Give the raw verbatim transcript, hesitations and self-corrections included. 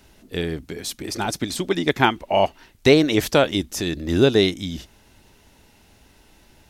øh, snart spille Superliga-kamp, og dagen efter et øh, nederlag i